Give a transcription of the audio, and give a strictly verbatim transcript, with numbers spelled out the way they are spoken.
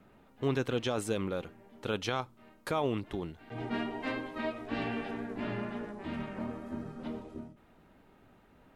Unde trăgea Zemmler? Trăgea ca un tun.